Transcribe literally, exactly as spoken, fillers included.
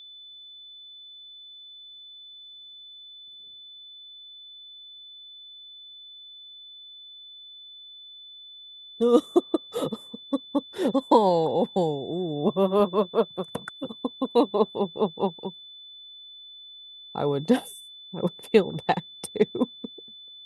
Oh, oh, ooh. I would, I would feel bad too.